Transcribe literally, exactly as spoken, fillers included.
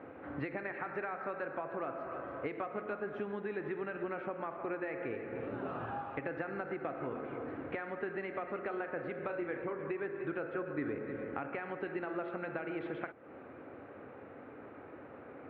যেখানে হাজরা আসওয়াদের পাথর আছে, এই পাথরটাতে চুমু দিলে জীবনের গুনাহ সব মাফ করে দেয় কে? এটা জান্নাতি পাথর। কিয়ামতের দিন এই পাথরকে আল্লাহ একটা জিহ্বা দিবে, ঠোঁট দিবে, দুটা চোখ দিবে, আর কিয়ামতের দিন আল্লাহর সামনে দাঁড়িয়ে এসে